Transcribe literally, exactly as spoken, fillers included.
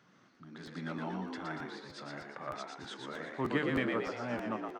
It has been a long time since I have passed this way. Forgive me, but I have not